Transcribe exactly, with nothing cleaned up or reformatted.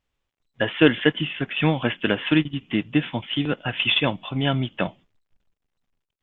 La seule satisfaction reste la solidité défensive affichée en première mi-temps.